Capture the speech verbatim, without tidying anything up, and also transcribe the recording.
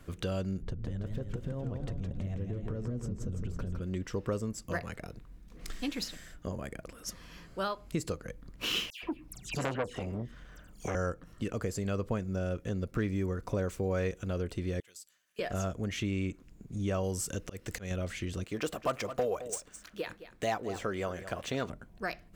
have done to benefit the film, like taking an additive presence instead of just kind of a neutral presence. Oh right. my God. Interesting. Oh my God, Liz. Well, he's still great. Where okay, so you know the point in the in the preview where Claire Foy, another T V actress, yes, uh, when she yells at like the command officer, she's like, "You're just a bunch of boys." Yeah, yeah. That was her yelling at Kyle Chandler. Right.